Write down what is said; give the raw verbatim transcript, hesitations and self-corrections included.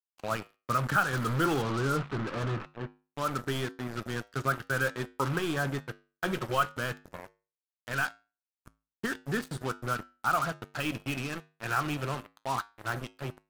like, but I'm kind of in the middle of this, and, and it, it's fun to be at these events, because like I said, it, it, for me, I get to, I get to watch basketball, and I, here, this is what's nutty, I don't have to pay to get in, and I'm even on the clock, and I get paid